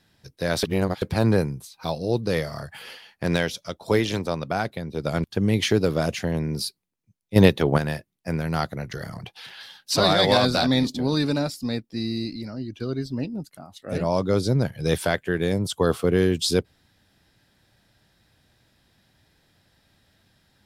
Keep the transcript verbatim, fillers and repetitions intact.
They ask, you know, dependents, how old they are. And there's equations on the back end to the to make sure the veteran's in it to win it, and they're not going to drown. So oh, yeah, I love guys, that. I mean, we'll even estimate the, you know, utilities maintenance cost, right? It all goes in there. They factored in square footage, zip.